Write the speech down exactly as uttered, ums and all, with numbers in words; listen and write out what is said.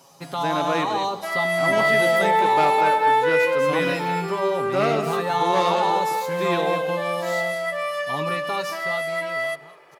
Xenobaby. I want you to think about that for just a minute. Does blood still